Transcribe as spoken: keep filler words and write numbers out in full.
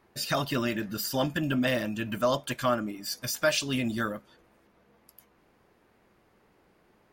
has calculated the slump in demand in developed economies, especially in Europe.